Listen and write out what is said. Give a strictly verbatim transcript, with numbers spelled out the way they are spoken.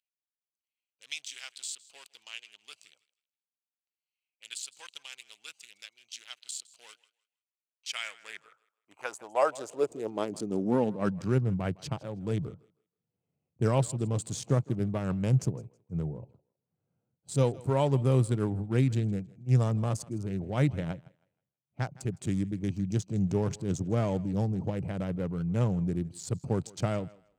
That means you have to support the mining of lithium. And to support the mining of lithium, that means you have to support child labor. Because the largest lithium mines in the world are driven by child labor. They're also the most destructive environmentally in the world. So for all of those that are raging that Elon Musk is a white hat, hat tip to you because you just endorsed as well the only white hat I've ever known that it supports child